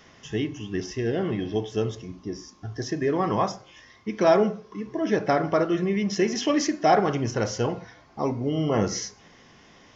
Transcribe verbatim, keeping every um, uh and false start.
feitos desse ano e os outros anos que, que antecederam a nós, e claro, e projetaram para dois mil e vinte e seis e solicitaram à administração algumas